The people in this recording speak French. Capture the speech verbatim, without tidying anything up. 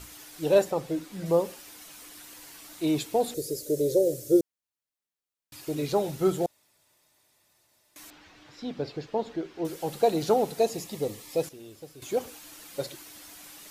il reste un peu humain. Et je pense que c'est ce que les gens ont besoin. Ce que les gens ont besoin. Si, parce que je pense que, en tout cas, les gens, en tout cas, c'est ce qu'ils veulent. Ça, c'est ça, c'est sûr. Parce que